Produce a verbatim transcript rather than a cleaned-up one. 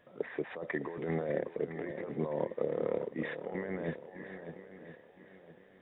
se svake godine prikladno uh, ispomene